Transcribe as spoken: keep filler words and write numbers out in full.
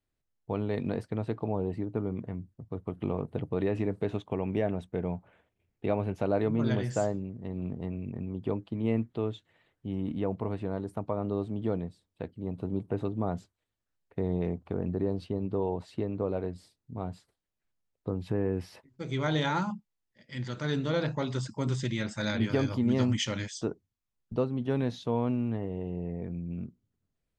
Ponle, no, es que no sé cómo decírtelo, en, en- pues porque lo- te lo podría decir en pesos colombianos, pero digamos el salario mínimo está Dólares. en, en, en, en millón quinientos y, y a un profesional le están pagando dos millones, o sea, quinientos mil pesos más, que, que vendrían siendo cien dólares más. Entonces, Esto equivale a, en total en dólares, ¿cuánto, cuánto sería el salario de millón dos, dos quinientos, millones? dos millones son, eh,